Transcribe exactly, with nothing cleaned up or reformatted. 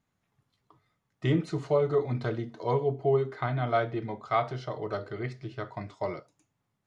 Demzufolge unterliegt Europol keinerlei demokratischer oder gerichtlicher Kontrolle.